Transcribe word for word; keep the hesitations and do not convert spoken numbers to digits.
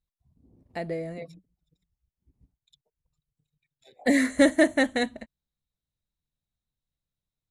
Ada yang